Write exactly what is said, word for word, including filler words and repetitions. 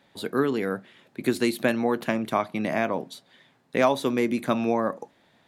earlier because they spend more time talking to adults. They also may become more